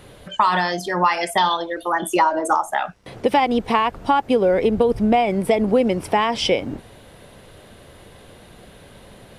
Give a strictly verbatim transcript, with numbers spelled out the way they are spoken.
Pradas, your Y S L, your Balenciagas also. The fanny pack popular in both men's and women's fashion.